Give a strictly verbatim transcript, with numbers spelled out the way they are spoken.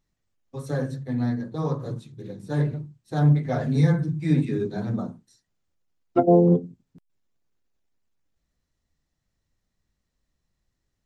おさえつけない方はお立ちください。賛美歌にひゃくきゅうじゅうななばんです。